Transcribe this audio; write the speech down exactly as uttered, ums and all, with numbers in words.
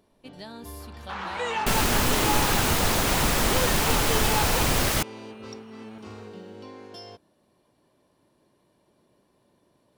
D'un sucre amer.